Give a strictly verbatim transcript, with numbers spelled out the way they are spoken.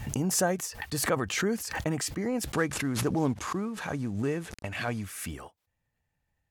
insights, discover truths, and experience breakthroughs that will improve how you live and how you feel.